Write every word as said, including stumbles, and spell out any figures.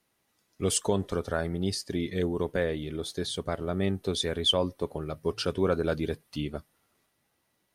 Lo scontro tra i ministri europei e lo stesso Parlamento si è risolto con la bocciatura della direttiva.